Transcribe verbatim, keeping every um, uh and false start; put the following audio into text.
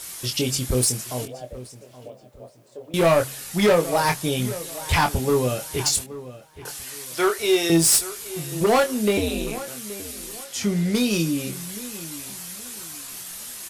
Is J T posting? Oh, so we are we are lacking Kapalua. There is one name to me